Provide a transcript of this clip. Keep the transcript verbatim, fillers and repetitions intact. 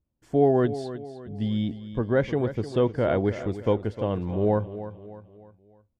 forwards, the progression with Ahsoka I wish was focused on more.